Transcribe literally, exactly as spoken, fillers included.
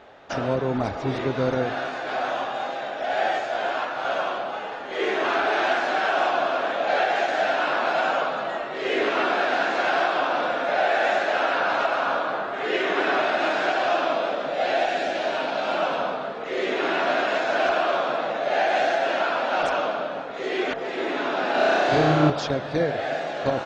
شما رو محفوظ بداره. متشکرم.